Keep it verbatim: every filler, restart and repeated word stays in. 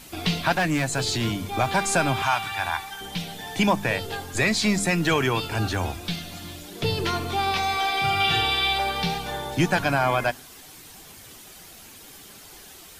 肌に優しい若草のハーブからティモテ全身洗浄料誕生。豊かな泡立ち